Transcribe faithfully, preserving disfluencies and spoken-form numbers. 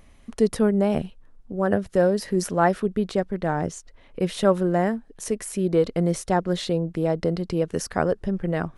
de Tournai, one of those whose life would be jeopardized if Chauvelin succeeded in establishing the identity of the Scarlet Pimpernel.